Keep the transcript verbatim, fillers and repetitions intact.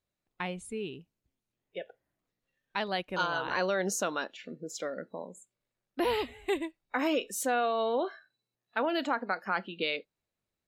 I see. Yep. I like it a um, lot. I learned so much from historicals. All right, so I want to talk about Kakigate.